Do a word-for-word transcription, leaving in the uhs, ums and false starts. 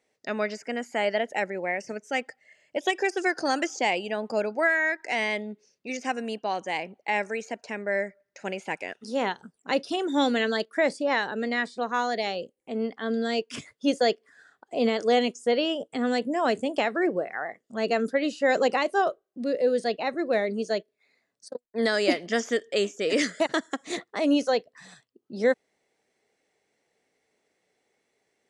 and we're just going to say that it's everywhere. So it's like it's like Christopher Columbus Day. You don't go to work, and you just have a meatball day every September twenty-second. Yeah. I came home, and I'm like, Chris, yeah, I'm a national holiday. And I'm like, he's like, in Atlantic City? And I'm like, no, I think everywhere. Like, I'm pretty sure. Like, I thought it was, like, everywhere. And he's like, so no, yeah, just A C. And he's like, you're